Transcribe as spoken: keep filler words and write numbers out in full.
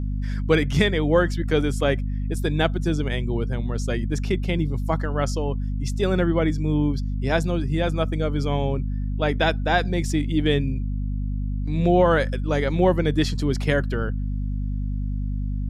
But again, it works because it's like, it's the nepotism angle with him where it's like, this kid can't even fucking wrestle. He's stealing everybody's moves. He has no, he has nothing of his own. Like that, that makes it even more like more of an addition to his character.